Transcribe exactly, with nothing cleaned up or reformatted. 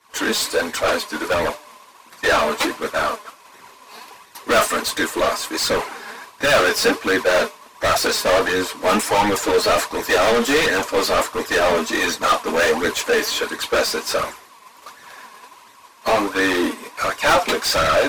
Tristan tries to develop theology without reference to philosophy. So there it's simply that process thought is one form of philosophical theology, and philosophical theology is not the way in which faith should express itself. On the uh, Catholic side,